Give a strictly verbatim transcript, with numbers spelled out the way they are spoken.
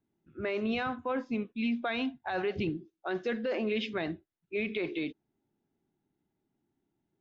mania for simplifying everything, answered the Englishman, irritated.